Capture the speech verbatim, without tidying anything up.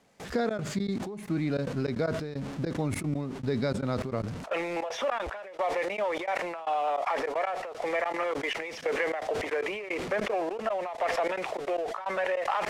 Care ar fi costurile legate de consumul de gaze naturale? În măsura în care va veni o iarnă adevărată, cum eram noi obișnuiți pe vremea copilăriei, pentru o lună un apartament cu două camere ar